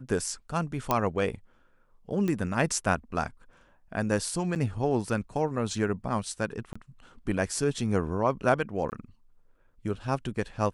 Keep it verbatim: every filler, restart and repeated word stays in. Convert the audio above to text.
this can't be far away. Only the night's that black, and there's so many holes and corners hereabouts that it would be like searching a rabbit warren. You'll have to get help